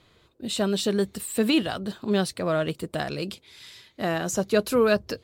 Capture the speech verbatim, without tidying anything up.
känner sig lite förvirrad, om jag ska vara riktigt ärlig. Så att jag tror att